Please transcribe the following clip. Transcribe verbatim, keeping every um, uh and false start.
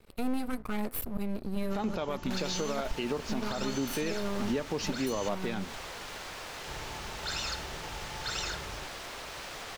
Tanta bat itsasora erortzen jarri dute diapositiba batean.